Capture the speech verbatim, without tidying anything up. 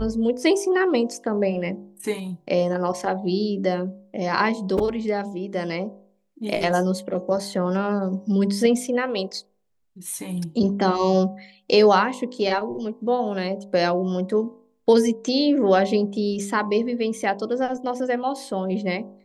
muitos ensinamentos também, né? Sim, É, na nossa vida, é, as dores da vida, né? Ela isso, nos proporciona muitos ensinamentos. sim, Então, eu acho que é algo muito bom, né? Tipo, é algo muito positivo a gente saber vivenciar todas as nossas emoções, né?